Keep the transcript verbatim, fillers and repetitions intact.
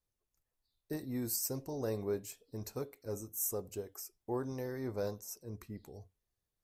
It used simple language and took as its subjects ordinary events and people.